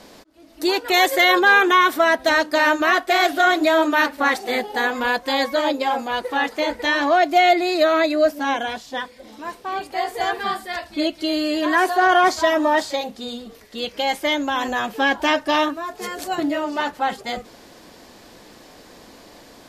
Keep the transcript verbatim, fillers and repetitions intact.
Kike semana fataka, matezonyo megfestette, matezonyo megfestette, hogy éli a jó szarassa. Kiki na szarassa ma senki, kike semana fataka, matezonyo megfestette.